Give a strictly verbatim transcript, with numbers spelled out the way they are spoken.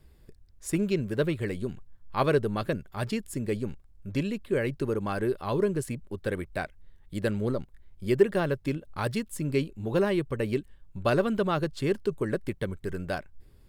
சிங்கின் விதவைகளையும் அவரது மகன் அஜித் சிங்கையும் தில்லிக்கு அழைத்து வருமாறு அவுரங்கசீப் உத்தரவிட்டார், இதன் மூலம் எதிர்காலத்தில் அஜித் சிங்கை முகலாயப் படையில் பலவந்தமாகச் சேர்த்துக் கொள்ளத் திட்டமிட்டிருந்தார்.